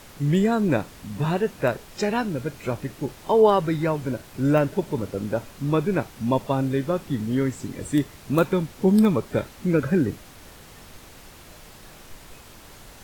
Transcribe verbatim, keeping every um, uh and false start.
ꯃꯤꯌꯥꯝꯅ ꯚꯥꯔꯠꯇ ꯆꯔꯥꯡꯅꯕ ꯇ꯭ꯔꯥꯐꯤꯛꯄꯨ ꯑꯋꯥꯕ ꯌꯥꯎꯗꯅ ꯂꯥꯟꯊꯣꯛꯄ ꯃꯇꯝꯗ ꯃꯗꯨꯅ ꯃꯄꯥꯟ ꯂꯩꯕꯥꯛꯀꯤ ꯃꯤꯑꯣꯏꯁꯤꯡ ꯑꯁꯤ ꯃꯇꯝ ꯄꯨꯝꯅꯃꯛꯇ ꯉꯛꯍꯜꯂꯤ꯫